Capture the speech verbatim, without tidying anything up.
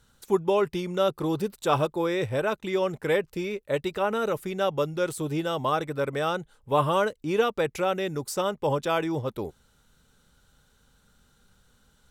Football ટીમના ક્રોધિત ચાહકોએ Heraklion ક્રેટથી એટિકાના રફીના બંદર સુધીના માર્ગ દરમિયાન વહાણ ઇરાપેટ્રાને નુકસાન પહોંચાડ્યું હતું.